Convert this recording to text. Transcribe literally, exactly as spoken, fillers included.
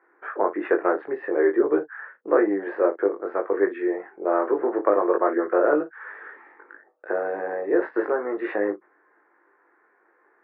w opisie transmisji na YouTube, no i w zapowiedzi na w w w kropka paranormalium kropka p l. Jest z nami dzisiaj